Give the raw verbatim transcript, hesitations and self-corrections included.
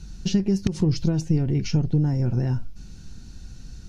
Josek ez du frustraziorik sortu nahi ordea.